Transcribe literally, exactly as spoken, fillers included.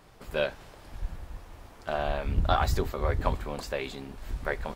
the um, I still feel very comfortable on stage and very comfortable